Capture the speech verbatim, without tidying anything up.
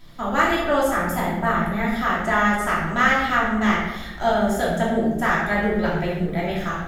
บอกว่าในโปร สามแสน บาทเนี่ยค่ะจะสามารถทำแบบเอ่อเสริมจมูกจากกระดูกหลังใบหูได้ไหมคะ